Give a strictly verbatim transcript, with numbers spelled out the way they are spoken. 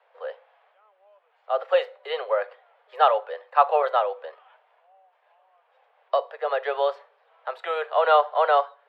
Play. Oh, the play, it didn't work. He's not open. Kyle Korver's not open. Oh, pick up my dribbles. I'm screwed. Oh no, oh no.